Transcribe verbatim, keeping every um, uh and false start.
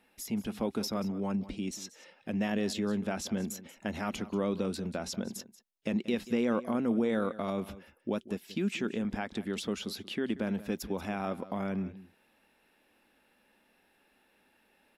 seem to focus on one piece, and that is your investments and how to grow those investments. And if they are unaware of what the future impact of your Social Security benefits will have on